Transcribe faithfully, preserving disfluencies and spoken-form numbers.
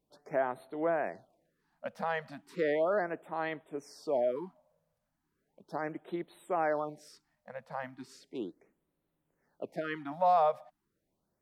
cast away. A time to tear and a time to sow. A time to keep silence and a time to speak. A time to love